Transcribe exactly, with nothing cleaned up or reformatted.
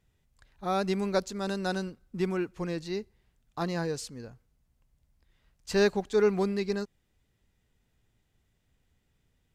아, 님은 같지만은 나는 님을 보내지 아니하였습니다. 제 곡절을 못 이기는